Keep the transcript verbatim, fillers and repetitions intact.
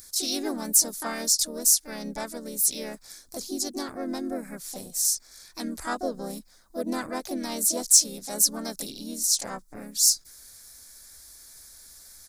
She even went so far as to whisper in Beverly's ear that he did not remember her face, and probably would not recognize Yetive as one of the eavesdroppers.